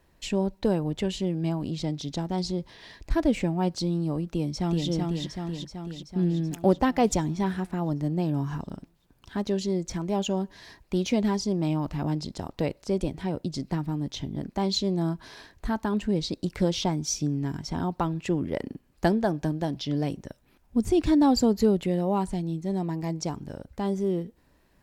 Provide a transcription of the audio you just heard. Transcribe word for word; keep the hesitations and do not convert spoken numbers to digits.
说对，我就是没有医生执照，但是他的弦外之音有一点像是像是像是像是嗯，我大概讲一下他发文的内容好了。他就是强调说，的确他是没有台湾执照，对这一点他有一直大方的承认，但是呢，他当初也是一颗善心啊，想要帮助人等等等等之类的。我自己看到的时候，只有觉得哇塞，你真的蛮敢讲的，但是